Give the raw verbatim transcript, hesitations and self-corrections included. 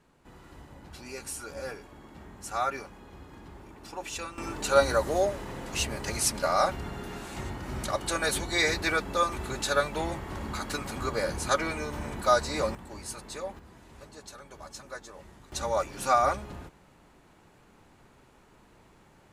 브이엑스엘 사륜 풀옵션 차량이라고 보시면 되겠습니다. 앞전에 소개해드렸던 그 차량도 같은 등급의 사륜까지 얹고 있었죠. 현재 차량도 마찬가지로 그 차와 유사한